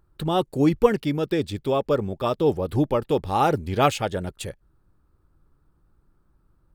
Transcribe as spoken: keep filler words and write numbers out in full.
માં કોઈપણ કિંમતે જીતવા પર મૂકાતો વધુ પડતો ભાર નિરાશાજનક છે.